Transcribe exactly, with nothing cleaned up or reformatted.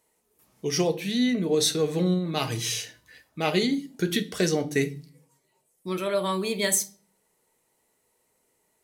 Aujourd'hui, nous recevons Marie. Marie, peux-tu te présenter ? Bonjour Laurent, oui bien sûr.